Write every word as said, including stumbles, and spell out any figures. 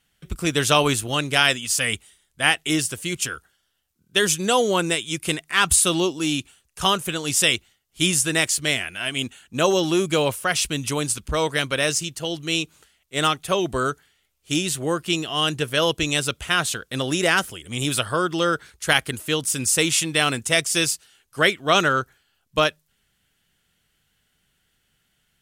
Typically, there's always one guy that you say, that is the future. There's no one that you can absolutely confidently say, he's the next man. I mean, Noah Lugo, a freshman, joins the program, but as he told me in October, he's working on developing as a passer, an elite athlete. I mean, he was a hurdler, track and field sensation down in Texas, great runner, but